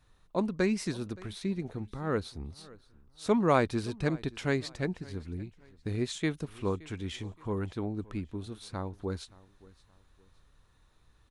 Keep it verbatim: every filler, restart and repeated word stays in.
On the basis of the preceding comparisons, some writers attempt to trace tentatively the history of the flood tradition current among the peoples of southwest